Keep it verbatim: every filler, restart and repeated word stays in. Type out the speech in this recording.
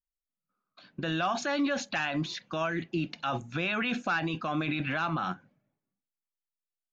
The "Los Angeles Times" called it a "very funny comedy drama".